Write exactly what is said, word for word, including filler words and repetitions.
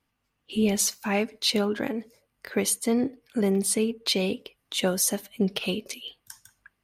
He has five children: Kristen, Lindsay, Jake, Joseph and Katie.